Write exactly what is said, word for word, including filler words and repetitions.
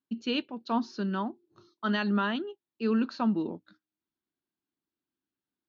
portant ce nom en Allemagne et au Luxembourg.